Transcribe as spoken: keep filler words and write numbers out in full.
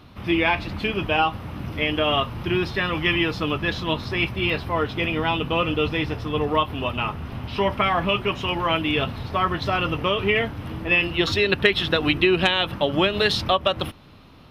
to your access to the bow. And uh, through this channel will give you some additional safety as far as getting around the boat in those days it's a little rough and whatnot. Shore power hookups over on the uh, starboard side of the boat here. And then you'll see in the pictures that we do have a windlass up at the